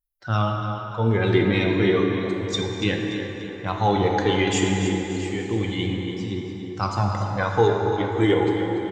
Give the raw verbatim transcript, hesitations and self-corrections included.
它公园里面会有酒店，然后也可以允许你去露营以及搭帐篷，然后也会有